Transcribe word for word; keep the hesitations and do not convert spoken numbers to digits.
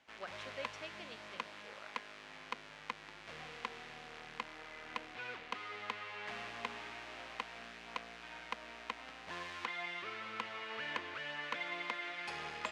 What should they take anything for?